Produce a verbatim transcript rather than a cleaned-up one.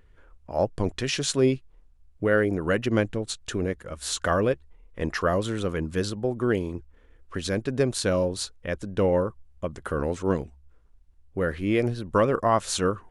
all punctiliously wearing the regimental tunic of scarlet and trousers of invisible green, presented themselves at the door of the colonel's room, where he and his brother officer